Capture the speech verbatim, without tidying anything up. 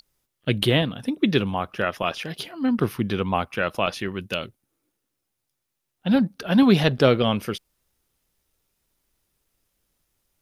Again, I think we did a mock draft last year. I can't remember if we did a mock draft last year with Doug. I know I know we had Doug on for